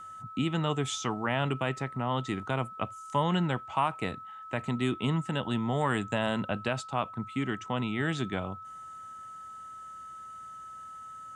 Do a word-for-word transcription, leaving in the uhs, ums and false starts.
Even though they're surrounded by technology, they've got a, a phone in their pocket that can do infinitely more than a desktop computer twenty years ago.